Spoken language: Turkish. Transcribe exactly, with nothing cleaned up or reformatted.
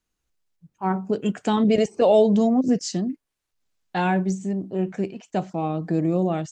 Farklı ırktan birisi olduğumuz için eğer bizim ırkı ilk defa görüyorlarsa